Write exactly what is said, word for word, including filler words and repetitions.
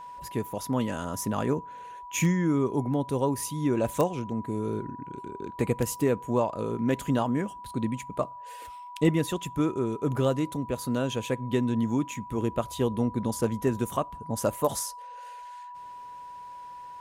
parce que forcément il y a un scénario. Tu euh, augmenteras aussi euh, la forge, donc euh, le, ta capacité à pouvoir euh, mettre une armure, parce qu'au début tu peux pas. Et bien sûr tu peux euh, upgrader ton personnage à chaque gain de niveau, tu peux répartir donc dans sa vitesse de frappe, dans sa force.